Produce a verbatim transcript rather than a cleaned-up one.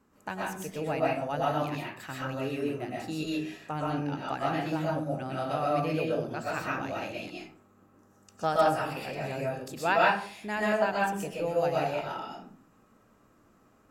ตั้งสเกจไว้นะเพราะว่าเรามีอัดค้างไว้เยอะอยู่นะที่ตอนก่อนหน้านี้ที่เราหกเนาะแล้วก็ไม่ได้ลงก็ค้างไว้อะไรเงี้ยก็จะทำให้เราคิดว่าน่าจะตั้งสเกจไว้